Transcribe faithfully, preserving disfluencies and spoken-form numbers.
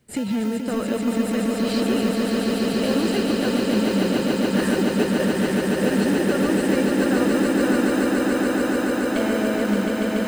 Sim, Hamilton, eu comecei a assistir. Eu não sei porque eu não tenho. Eu juro que eu não sei porque eu tava gostando. É...